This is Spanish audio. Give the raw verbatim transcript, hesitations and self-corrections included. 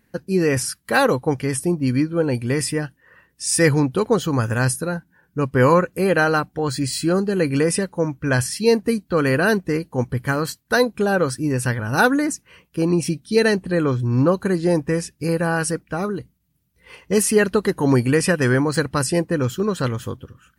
y descaro con que este individuo en la iglesia se juntó con su madrastra, lo peor era la posición de la iglesia complaciente y tolerante con pecados tan claros y desagradables que ni siquiera entre los no creyentes era aceptable. Es cierto que como iglesia debemos ser pacientes los unos a los otros,